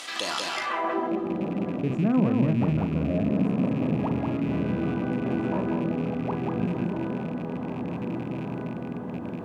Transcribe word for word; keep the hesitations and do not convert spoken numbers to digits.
down. It's now or never.